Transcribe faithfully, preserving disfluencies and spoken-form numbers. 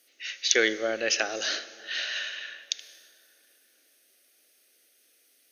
秀一半那啥了。